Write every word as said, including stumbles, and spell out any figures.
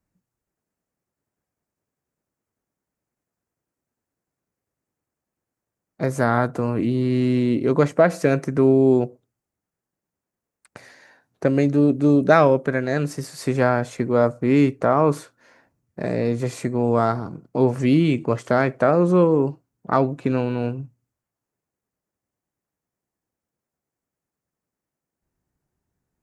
Exato. E eu gosto bastante do também do, do da ópera, né? Não sei se você já chegou a ver e tal, é, já chegou a ouvir, gostar e tal, ou algo que não, não...